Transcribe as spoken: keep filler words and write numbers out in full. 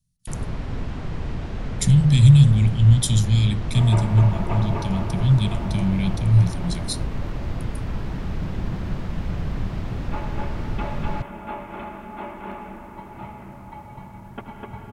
Trumpi hinnangul on otsus vajalik Kennedy mõrva puudutavate vandenõuteooriate ühildamiseks.